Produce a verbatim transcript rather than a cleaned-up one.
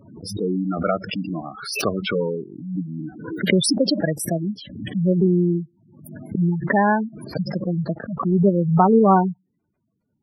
stojí na vratkých nohách z toho, čo vidíme. Vieš si to predstaviť, že by nejaká, tak ľudovo zbalila